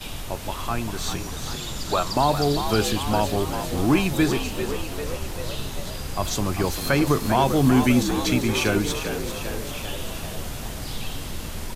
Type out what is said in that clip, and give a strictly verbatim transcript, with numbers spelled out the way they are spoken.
of Behind the Scenes, where Marvel versus. Marvel revisits of some of your favorite Marvel movies and T V shows.